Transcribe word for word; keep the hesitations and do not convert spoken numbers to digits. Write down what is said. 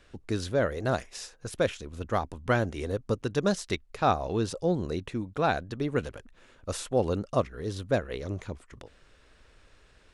is very nice, especially with a drop of brandy in it, but the domestic cow is only too glad to be rid of it. A swollen udder is very uncomfortable.